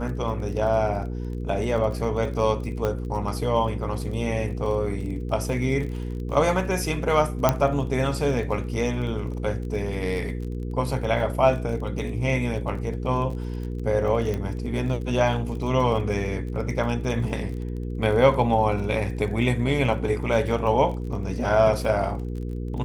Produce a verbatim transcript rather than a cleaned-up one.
momento donde ya la I A va a absorber todo tipo de información y conocimiento y va a seguir, obviamente siempre va, va a estar nutriéndose de cualquier este, cosa que le haga falta, de cualquier ingenio, de cualquier todo, pero oye, me estoy viendo ya en un futuro donde prácticamente me, me veo como el, este, Will Smith en la película de Yo Robot, donde ya, o sea,